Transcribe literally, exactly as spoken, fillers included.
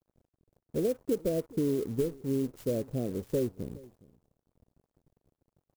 Well, let's get back to this week's uh, conversation.